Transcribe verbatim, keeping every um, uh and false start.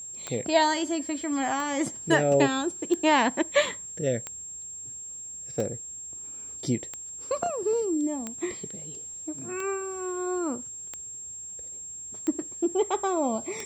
Here. Yeah, I'll let you take a picture of my eyes. That no. counts. Yeah. There. That's better. Cute. No. Hey, baby. No.